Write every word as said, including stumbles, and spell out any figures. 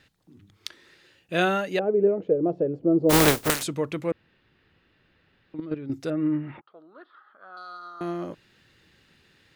Jeg vil rangere meg selv som en sånn Liverpool-supporter på rundt en tolver.